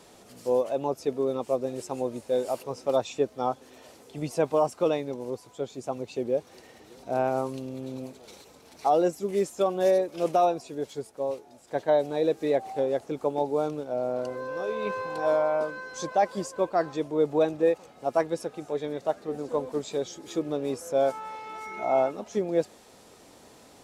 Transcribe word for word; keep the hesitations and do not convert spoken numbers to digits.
bo emocje były naprawdę niesamowite, atmosfera świetna. Kibice po raz kolejny po prostu przeszli samych siebie. Um, ale z drugiej strony no, dałem z siebie wszystko. Skakałem najlepiej jak, jak tylko mogłem. E, no i e, przy takich skokach, gdzie były błędy, na tak wysokim poziomie, w tak trudnym konkursie, siódme miejsce, e, no przyjmuję